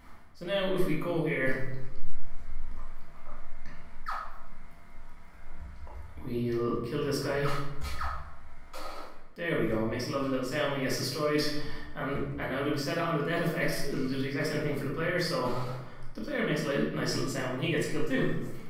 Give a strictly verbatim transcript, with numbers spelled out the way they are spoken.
So now if we go here, we'll kill this guy. There we go, makes a lovely little sound when he gets destroyed. And, and now that we set it on the death effect, it'll do the exact same thing for the player, so the player makes a nice little sound when he gets killed too.